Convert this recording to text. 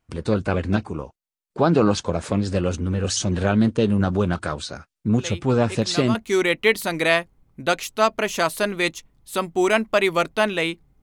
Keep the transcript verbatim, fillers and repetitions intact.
completó el tabernáculo. Cuando los corazones de los números son realmente en una buena causa, mucho puede hacerse en curated संग्रह दक्षता प्रशासन विच संपूर्ण परिवर्तन ਲਈ